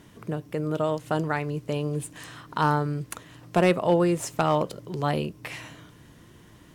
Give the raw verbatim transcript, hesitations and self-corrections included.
nook and little fun rhymey things. Um, but I've always felt like